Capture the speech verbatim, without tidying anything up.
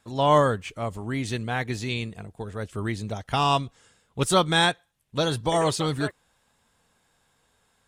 Large of Reason Magazine, and of course writes for Reason dot com. What's up, Matt? Let us borrow some of your